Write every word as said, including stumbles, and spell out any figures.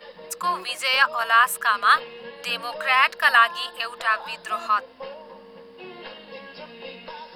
को विजय अलास्कामा डेमोक्र्याटका लागि एउटा विद्रोह